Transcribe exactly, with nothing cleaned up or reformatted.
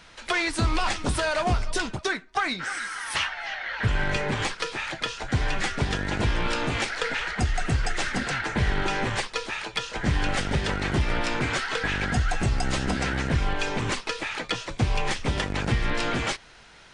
Freeze them up. I said I want two, three, freeze.